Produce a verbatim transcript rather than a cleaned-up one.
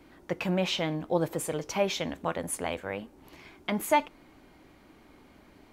the commission or the facilitation of modern slavery. And second,